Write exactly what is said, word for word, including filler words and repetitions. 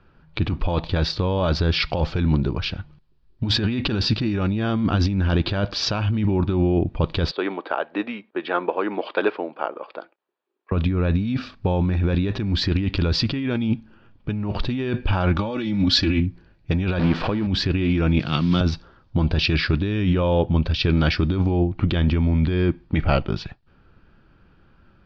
که تو پادکست ها ازش غافل مونده باشن. موسیقی کلاسیک ایرانی هم از این حرکت سهمی برده و پادکست های متعددی به جنبه های مختلف اون پرداختن. رادیو ردیف با محوریت موسیقی کلاسیک ایرانی به نقطه پرگار این موسیقی، یعنی ردیف های موسیقی ایرانی اعم از منتشر شده یا منتشر نشده و تو گنج مونده میپردازه.